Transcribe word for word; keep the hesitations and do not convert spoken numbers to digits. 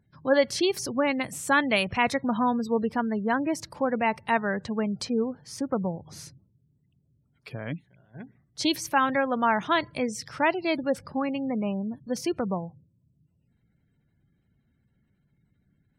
Will the Chiefs win Sunday? Patrick Mahomes will become the youngest quarterback ever to win two Super Bowls. Okay. Chiefs founder Lamar Hunt is credited with coining the name the Super Bowl.